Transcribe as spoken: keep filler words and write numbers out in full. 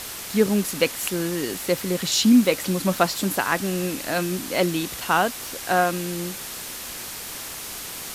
Regierungswechsel, sehr viele Regimewechsel, muss man fast schon sagen, ähm, erlebt hat. Ähm,